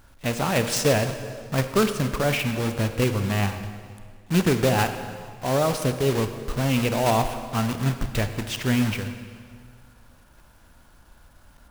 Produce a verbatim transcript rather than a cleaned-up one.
As I have said, my first impression was that they were mad. Either that, or else that they were playing it off on the unprotected stranger.